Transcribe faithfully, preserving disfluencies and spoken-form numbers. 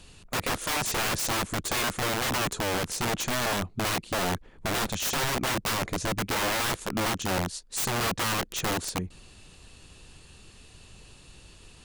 Okay, firstly I decided to take for a running tour with some child like you. We want to show up my dog as they begin life at Lodgings, somewhere down at Chelsea.